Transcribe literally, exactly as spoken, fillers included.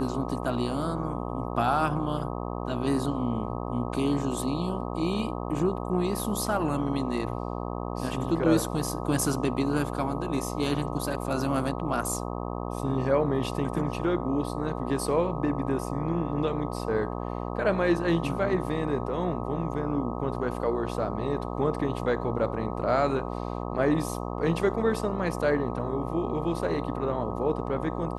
presunto italiano, um parma, talvez um, um queijozinho e junto com isso um salame mineiro. Sim, acho que tudo cara. isso com, esse, com essas bebidas vai ficar uma delícia. E aí a gente consegue fazer um evento massa. Sim, realmente tem que ter um tira-gosto, né? Porque só bebida assim não, não dá muito certo. Cara, mas a gente vai vendo então, vamos vendo quanto vai ficar o orçamento, quanto que a gente vai cobrar pra entrada. Mas a gente vai conversando mais tarde então. Eu vou, eu vou sair aqui pra dar uma volta pra ver quanto